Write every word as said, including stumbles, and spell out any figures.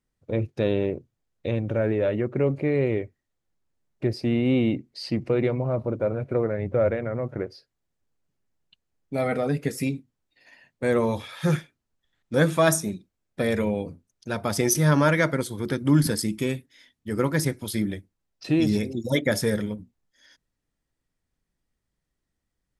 Este, en realidad yo creo que, que sí, sí podríamos aportar nuestro granito de arena, ¿no crees? La verdad es que sí, pero no es fácil, pero la paciencia es amarga, pero su fruto es dulce, así que yo creo que sí es posible Sí, y, sí. y hay que hacerlo.